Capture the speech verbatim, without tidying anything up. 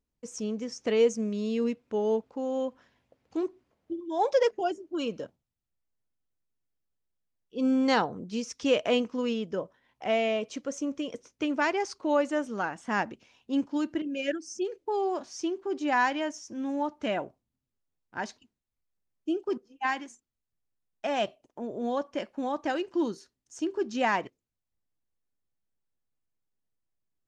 assim, dos três mil e pouco, com um monte de coisa incluída. E não, diz que é incluído. É, tipo assim, tem, tem várias coisas lá, sabe? Inclui primeiro cinco, cinco diárias no hotel. Acho que cinco diárias é um, um hotel, com hotel incluso. Cinco diárias.